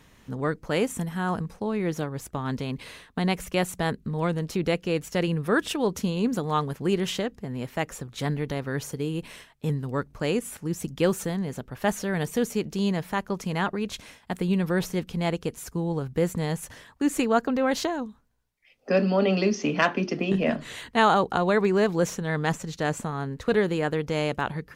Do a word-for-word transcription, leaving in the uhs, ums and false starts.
the workplace and how employers are responding. My next guest spent more than two decades studying virtual teams along with leadership and the effects of gender diversity in the workplace. Lucy Gilson is a professor and associate dean of faculty and outreach at the University of Connecticut School of Business. Lucy, welcome to our show. Good morning, Lucy. Happy to be here. Now, a, a Where We Live listener messaged us on Twitter the other day about her